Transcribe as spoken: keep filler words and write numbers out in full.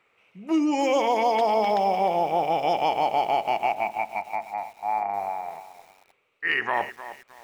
Evil.